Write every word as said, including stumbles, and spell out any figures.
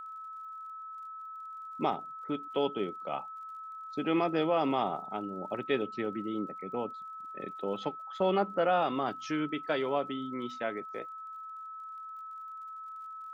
まあ、沸騰というか、するまでは、まあ、あの、ある程度強火でいいんだけど、えっと、そ、そうなったら、まあ、中火か弱火にしてあげて、